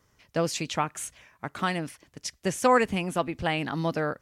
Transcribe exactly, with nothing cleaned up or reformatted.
those three tracks are kind of the, the sort of things I'll be playing on Mother